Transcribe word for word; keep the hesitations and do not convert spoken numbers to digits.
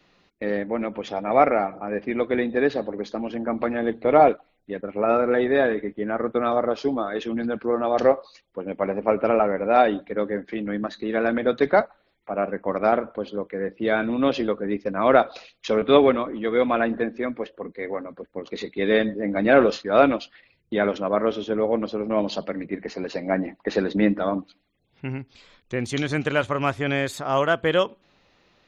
eh, bueno, pues a Navarra a decir lo que le interesa porque estamos en campaña electoral y a trasladar la idea de que quien ha roto Navarra Suma es Unión del Pueblo Navarro, pues me parece faltar a la verdad y creo que, en fin, no hay más que ir a la hemeroteca para recordar pues lo que decían unos y lo que dicen ahora. Sobre todo, bueno, yo veo mala intención pues porque, bueno, pues porque se quieren engañar a los ciudadanos y a los navarros, desde luego, nosotros no vamos a permitir que se les engañe, que se les mienta, vamos. Uh-huh. Tensiones entre las formaciones ahora, pero